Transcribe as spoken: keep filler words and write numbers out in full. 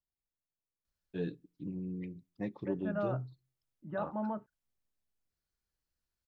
E, hmm, ne kuruluydu? Mesela Bak. yapmaması